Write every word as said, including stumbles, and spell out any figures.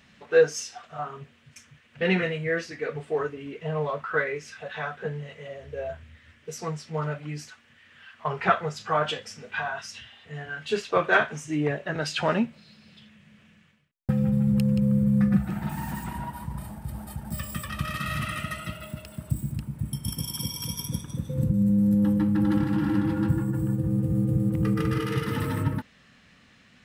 This um, many, many years ago before the analog craze had happened, and uh, this one's one I've used on countless projects in the past. And uh, just above that is the uh, M S twenty.